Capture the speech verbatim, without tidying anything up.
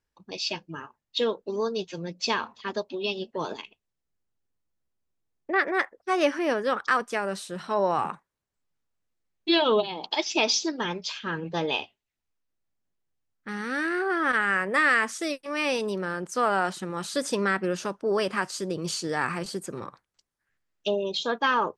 会像猫，就无论你怎么叫，它都不愿意过来。那那它也会有这种傲娇的时候哦。有诶，而且是蛮长的嘞。啊，那是因为你们做了什么事情吗？比如说不喂它吃零食啊，还是怎么？诶，说到